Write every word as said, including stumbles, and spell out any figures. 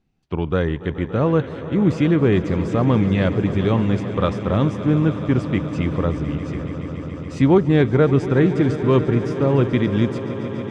труда и капитала и усиливая тем самым неопределенность пространственных перспектив развития. Сегодня градостроительство предстало перед лицом